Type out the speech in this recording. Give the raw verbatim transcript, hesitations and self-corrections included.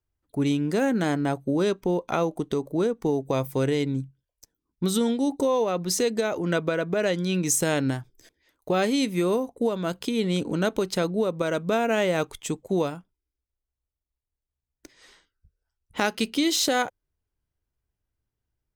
kulingana na kuwepo au kutokuwepo kwa foreni. Mzunguko wa Busega una barabara nyingi sana. Kwa hivyo, kuwa makini unapochagua barabara ya kuchukua. Hakikisha